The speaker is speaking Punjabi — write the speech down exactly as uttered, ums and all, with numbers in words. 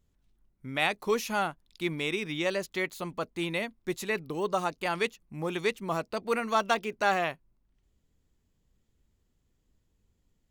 ਮੈਂ ਖੁਸ਼ ਹਾਂ ਕਿ ਮੇਰੀ ਰੀਅਲ ਅਸਟੇਟ ਸੰਪੱਤੀ ਨੇ ਪਿਛਲੇ ਦੋ ਦਹਾਕਿਆਂ ਵਿੱਚ ਮੁੱਲ ਵਿੱਚ ਮਹੱਤਵਪੂਰਨ ਵਾਧਾ ਕੀਤਾ ਹੈ।